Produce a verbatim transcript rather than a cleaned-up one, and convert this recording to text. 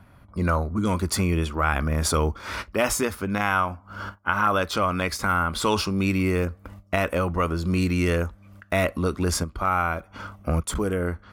you know, we're going to continue this ride, man. So that's it for now. I'll holler at y'all next time. Social media, at L Brothers Media, at Look Listen Pod on Twitter,